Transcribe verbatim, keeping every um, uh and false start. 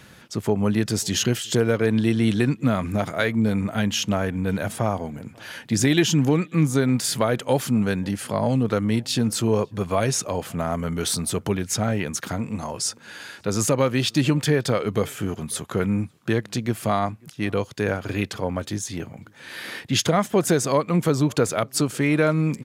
So formuliert es die Schriftstellerin Lili Lindner nach eigenen einschneidenden Erfahrungen. Die seelischen Wunden sind weit offen, wenn die Frauen oder Mädchen zur Beweisaufnahme müssen, zur Polizei, ins Krankenhaus. Das ist aber wichtig, um Täter überführen zu können, birgt die Gefahr jedoch der Retraumatisierung. Die Strafprozessordnung versucht das abzufedern.